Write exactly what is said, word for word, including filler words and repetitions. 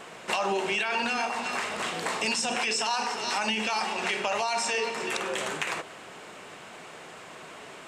और वो वीरांगना इन सब के साथ आने का उनके परिवार से